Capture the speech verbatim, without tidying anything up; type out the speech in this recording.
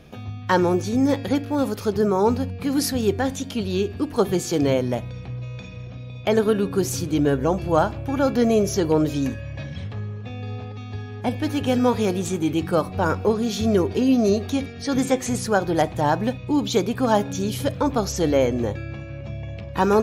Amandine répond à votre demande, que vous soyez particulier ou professionnel. Elle relook aussi des meubles en bois pour leur donner une seconde vie. Elle peut également réaliser des décors peints originaux et uniques sur des accessoires de la table ou objets décoratifs en porcelaine. Amandine